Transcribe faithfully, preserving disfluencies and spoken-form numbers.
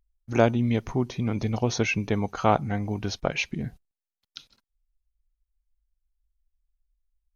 Wladimir Putin und den russischen Demokraten ein gutes Beispiel.